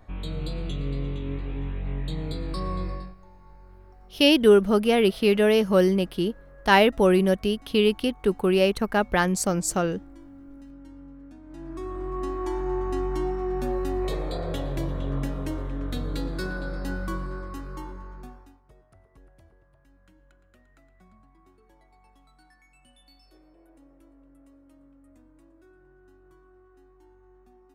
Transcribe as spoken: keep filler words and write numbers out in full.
সেই দুৰ্ভগীয়া ঋষিৰ দৰেই হল নেকি তাইৰ পৰিণতি খিৰিকীত টুকুৰিয়াই থকা প্ৰাণচঞ্চল